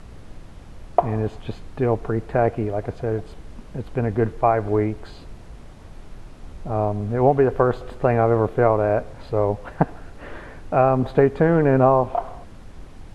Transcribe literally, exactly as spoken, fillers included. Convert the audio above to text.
and it's just still pretty tacky. Like I said, it's it's been a good five weeks. Um, it won't be the first thing I've ever failed at, so um, stay tuned, and I'll